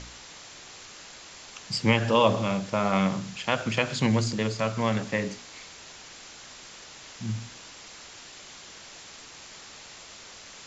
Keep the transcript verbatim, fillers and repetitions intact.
سمعت اه بتاع، مش عارف مش عارف اسم الممثل ايه، بس عارف ان هو انا فادي.